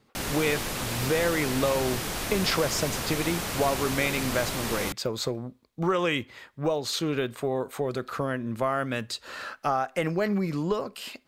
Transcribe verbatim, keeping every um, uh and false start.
with very low interest sensitivity while remaining investment grade. So, so really well suited for, for the current environment. Uh, and when we look